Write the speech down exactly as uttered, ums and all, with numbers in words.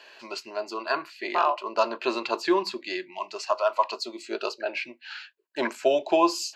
müssen, wenn so ein M fehlt wow. und dann eine Präsentation zu geben. Und das hat einfach dazu geführt, dass Menschen im Fokus